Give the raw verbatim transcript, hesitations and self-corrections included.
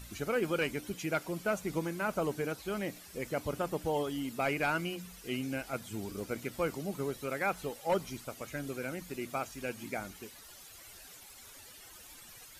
Dice, però io vorrei che tu ci raccontassi com'è nata l'operazione eh, che ha portato poi Bairami in azzurro, perché poi comunque questo ragazzo oggi sta facendo veramente dei passi da gigante.